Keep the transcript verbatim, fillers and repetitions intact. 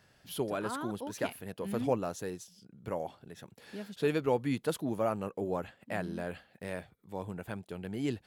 Så, eller skons ah, beskaffenhet då, okay. för att mm. hålla sig bra. Liksom. Så det är väl bra att byta skor varannan år mm. eller eh, var hundrafemtionde mil.